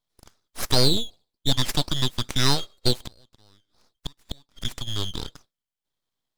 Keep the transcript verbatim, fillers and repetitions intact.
Stay, Ihre Strecke mit Verkehr auf der A drei. Richtung Nürnberg.